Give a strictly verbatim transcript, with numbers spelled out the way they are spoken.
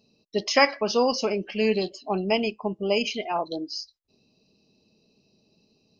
The track was also included on many compilation albums.